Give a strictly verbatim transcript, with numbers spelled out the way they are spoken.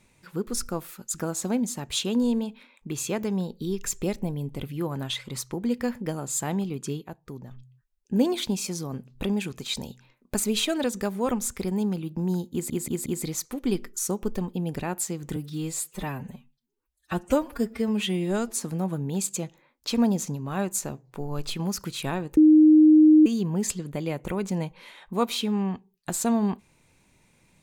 выпусков с голосовыми сообщениями, беседами и экспертными интервью о наших республиках голосами людей оттуда. Нынешний сезон, промежуточный, посвящен разговорам с коренными людьми из, из, из, из республик с опытом иммиграции в другие страны. О том, как им живется в новом месте, чем они занимаются, по чему скучают, и мысли вдали от родины. В общем, о самом